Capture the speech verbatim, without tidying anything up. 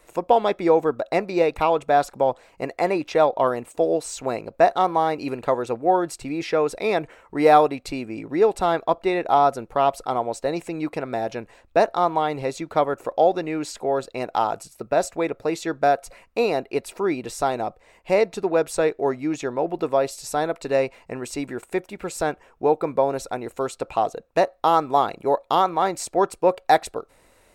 Football might be over, but N B A, college basketball, and N H L are in full swing. BetOnline even covers awards, T V shows, and reality T V. Real-time, updated odds and props on almost anything you can imagine. BetOnline has you covered for all the news, scores, and odds. It's the best way to place your bets, and it's free to sign up. Head to the website or use your mobile device to sign up today and receive your fifty percent welcome bonus on your first deposit. BetOnline, your online sportsbook expert.